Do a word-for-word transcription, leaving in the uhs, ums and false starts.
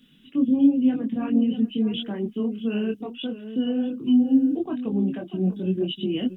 To zmieni diametralnie życie mieszkańców poprzez układ komunikacyjny, który w mieście jest.